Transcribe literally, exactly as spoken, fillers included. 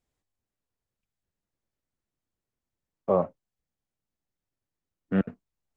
اه. مم.